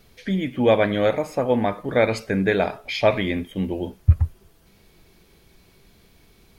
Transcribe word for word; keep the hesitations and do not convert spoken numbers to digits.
Espiritua baino errazago makurrarazten dela sarri entzun dugu.